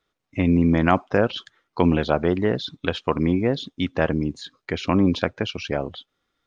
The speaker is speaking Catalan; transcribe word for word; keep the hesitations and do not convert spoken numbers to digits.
En himenòpters com les abelles, les formigues i tèrmits, que són insectes socials.